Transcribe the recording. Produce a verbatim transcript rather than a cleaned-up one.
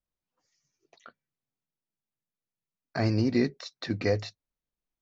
I needed to get